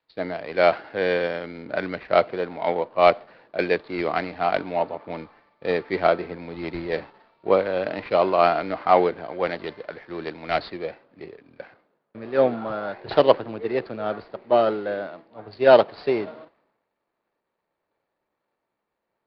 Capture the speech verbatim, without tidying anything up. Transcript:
نستمع إلى المشاكل المعوقات التي يعانيها الموظفون في هذه المديرية، وإن شاء الله أن نحاول ونجد الحلول المناسبة لها. اليوم تشرفت مديريتنا باستقبال أو بزيارة السيد